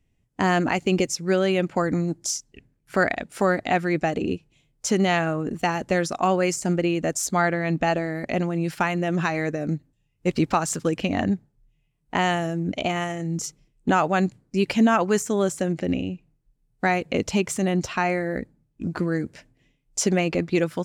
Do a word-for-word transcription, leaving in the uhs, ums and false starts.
Um, I think it's really important for for everybody to know that there's always somebody that's smarter and better. And when you find them, hire them if you possibly can. Um, and not one, you cannot whistle a symphony, right? It takes an entire group to make a beautiful